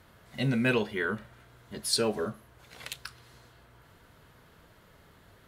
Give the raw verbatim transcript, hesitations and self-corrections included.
In the middle here, it's silver.